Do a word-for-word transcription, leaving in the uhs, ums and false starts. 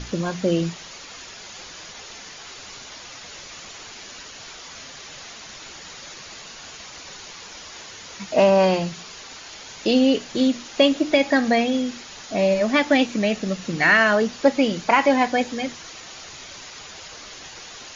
Te matei. É, e, e tem que ter também é, um reconhecimento no final. E, tipo assim, pra ter o reconhecimento,